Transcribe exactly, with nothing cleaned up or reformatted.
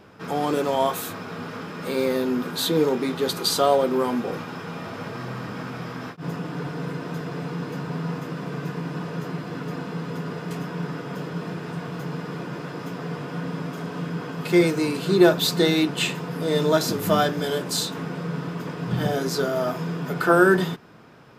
on and off, and soon it'll be just a solid rumble. Okay, the heat up stage in less than five minutes has uh, occurred.